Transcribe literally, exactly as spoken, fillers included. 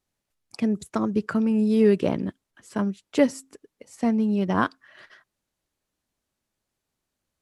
can start becoming you again. So I'm just sending you that.